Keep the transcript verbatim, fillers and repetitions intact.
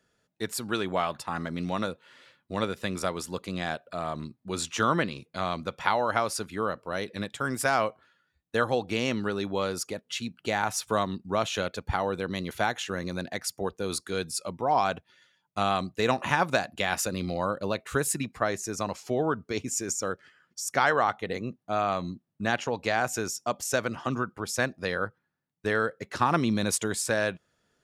it's a really wild time. I mean, one of one of the things I was looking at um, was Germany, um, the powerhouse of Europe, right? And it turns out their whole game really was get cheap gas from Russia to power their manufacturing and then export those goods abroad. Um, they don't have that gas anymore. Electricity prices on a forward basis are skyrocketing. Um, natural gas is up seven hundred percent there. Their economy minister said